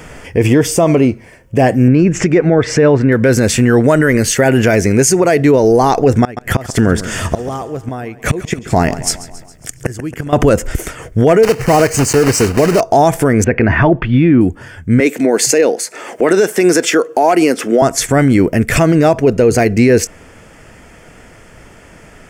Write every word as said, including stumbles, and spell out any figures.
If you're somebody that needs to get more sales in your business and you're wondering and strategizing, this is what I do a lot with my customers, a lot with my coaching clients. As we come up with, what are the products and services? What are the offerings that can help you make more sales? What are the things that your audience wants from you? And coming up with those ideas